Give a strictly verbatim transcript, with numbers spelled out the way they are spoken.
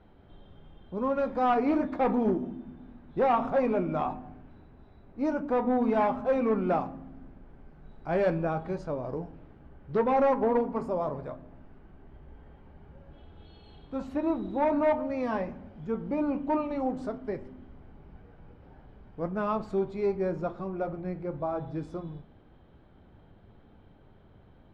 उन्होंने कहा इरकबू या खैलल्लाह, इरकबू या खैलुल्लाह, अय अल्लाह के सवारों दोबारा घोड़ों पर सवार हो जाओ। तो सिर्फ वो लोग नहीं आए जो बिल्कुल नहीं उठ सकते थे, वरना आप सोचिए कि जख्म लगने के बाद जिस्म